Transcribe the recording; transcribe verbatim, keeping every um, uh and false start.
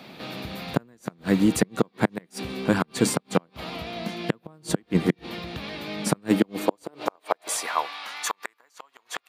但係神係以整個 Planet 去行出實在。有關水變血，神係用火山爆發嘅時候，從地底所湧出嘅